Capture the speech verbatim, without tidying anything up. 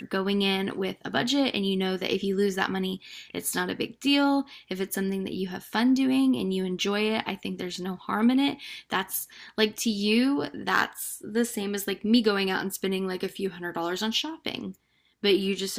going in with a budget and you know that if you lose that money, it's not a big deal. If it's something that you have fun doing and you enjoy it, I think there's no harm in it. That's like, to you, that's the same as like me going out and spending like a few hundred dollars on shopping. But you just